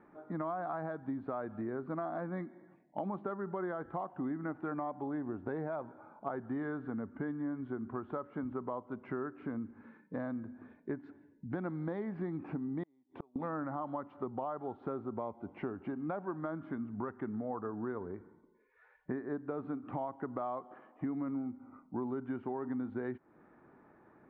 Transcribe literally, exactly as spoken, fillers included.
you know, I, I had these ideas, and I, I think almost everybody I talk to, even if they're not believers, they have ideas and opinions and perceptions about the church, and and it's been amazing to me to learn how much the Bible says about the church. It never mentions brick and mortar, really. It, it doesn't talk about human religious organizations.